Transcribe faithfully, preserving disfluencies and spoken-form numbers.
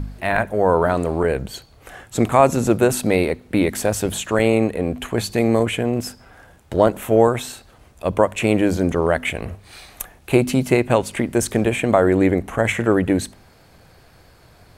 at or around the ribs. Some causes of this may be excessive strain in twisting motions, blunt force, abrupt changes in direction. K T tape helps treat this condition by relieving pressure to reduce